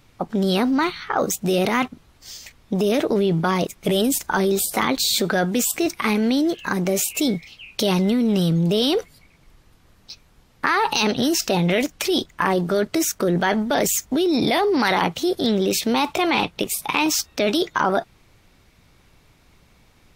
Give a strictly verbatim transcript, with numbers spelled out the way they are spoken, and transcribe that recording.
up near my house. There are there we buy grains, oil, salt, sugar, biscuit, and many other things. Can you name them? I am in standard three. I go to school by bus. We love Marathi, English, mathematics, and study our